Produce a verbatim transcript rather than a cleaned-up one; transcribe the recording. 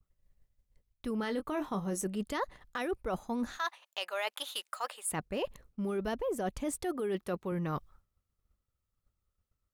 তোমালোকৰ সহযোগিতা আৰু প্ৰশংসা এগৰাকী শিক্ষক হিচাপে মোৰ বাবে যথেষ্ট গুৰুত্বপূৰ্ণ।